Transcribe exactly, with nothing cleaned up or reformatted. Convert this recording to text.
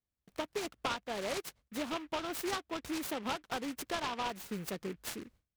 कतेक पातर अछि जे हम पड़ोसिया कोठली सभक अरुचिकर आवाज सुनि सकैत छी।